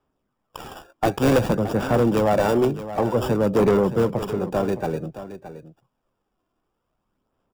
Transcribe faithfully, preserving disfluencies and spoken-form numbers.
Aquí les aconsejaron llevar a Amy a un conservatorio europeo por su notable talento.